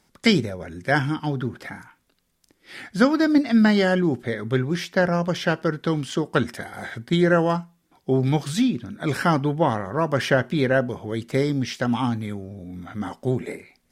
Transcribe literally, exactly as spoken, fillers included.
قيل والداها عودوتا زودة من إما يالوبة وبالوشترى بشابرتهم سوقلتا هطيروا ومغزين الخاضبارة رابا شابيرة بهويتي مجتمعاني ومعقولة